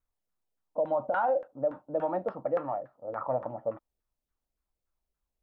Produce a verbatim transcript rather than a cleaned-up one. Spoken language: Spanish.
Como tal, de, de momento superior no es, las cosas como son.